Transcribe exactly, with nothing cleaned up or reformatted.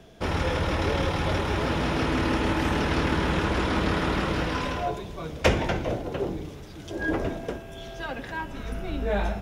Zo, daar gaat hij, of niet? Ja.